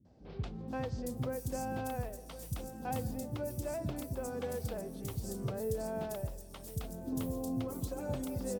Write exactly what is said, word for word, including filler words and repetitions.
I sympathize, I sympathize with all the side chicks in my life. Ooh, I'm sorry, they